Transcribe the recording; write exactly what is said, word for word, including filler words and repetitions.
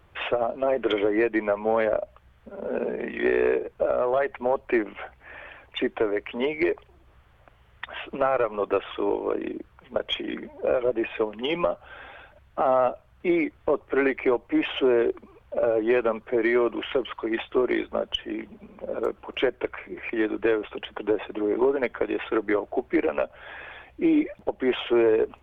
sa Najdrža jedina moja je light motiv čitave knjige. Naravno da su, ovaj, znači, radi se o njima, a i otprilike opisuje jedan period u srpskoj istoriji, znači početak hiljadu devetsto četrdeset druge godine kad je Srbija okupirana, i opisuje